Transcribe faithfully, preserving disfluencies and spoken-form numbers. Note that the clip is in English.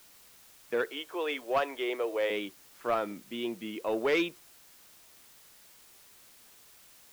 they're equally one game away from being the away